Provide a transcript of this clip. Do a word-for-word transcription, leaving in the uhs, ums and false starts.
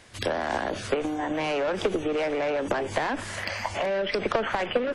στην Νέα Υόρκη, την κυρία Γλέια Μπαλτά. Ε, ο σχετικός φάκελος